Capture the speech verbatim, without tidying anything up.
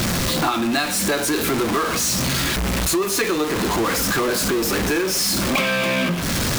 Um, and that's that's it for the verse. So let's take a look at the chorus. The chorus goes like this.